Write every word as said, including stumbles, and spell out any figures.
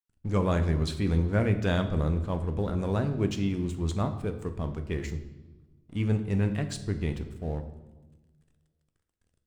Golightly was feeling very damp and uncomfortable, and the language he used was not fit for publication, even in an expurgated form.